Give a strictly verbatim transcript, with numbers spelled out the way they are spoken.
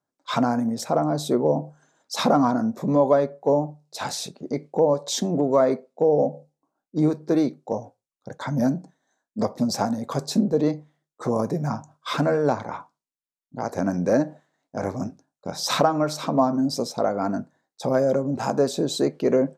하나님이 사랑하시고 사랑하는 부모가 있고 자식이 있고 친구가 있고 이웃들이 있고 그렇게 하면 높은 산이 거친 들이 그 어디나 하늘나라가 되는데 여러분 그 사랑을 사모하면서 살아가는 저와 여러분 다 되실 수 있기를